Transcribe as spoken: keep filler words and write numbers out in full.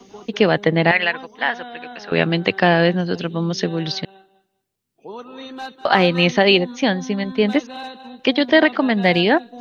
y que va a tener a largo plazo, porque pues obviamente cada vez nosotros vamos evolucionando en esa dirección, ¿sí me entiendes? Que yo te recomendaría